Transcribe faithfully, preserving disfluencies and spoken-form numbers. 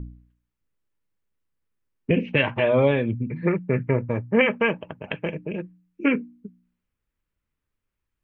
يا حيوان.